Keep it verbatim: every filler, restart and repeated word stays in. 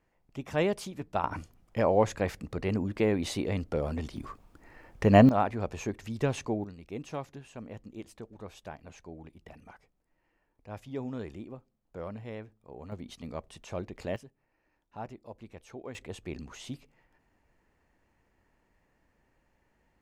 Det kreative barn er overskriften på denne udgave i serien Børneliv. Den anden radio har besøgt Viderskolen i Gentofte, som er den ældste Rudolf Steiner skole i Danmark. Der er fire hundrede elever, børnehave og undervisning op til tolvte klasse, har det obligatorisk at spille musik,